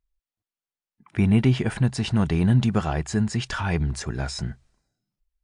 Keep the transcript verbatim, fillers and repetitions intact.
Venedig öffnet sich nur denen, die bereit sind, sich treiben zu lassen.